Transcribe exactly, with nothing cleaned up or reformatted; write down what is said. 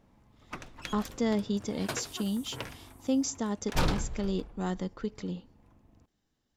After a heated exchange, things started to escalate rather quickly.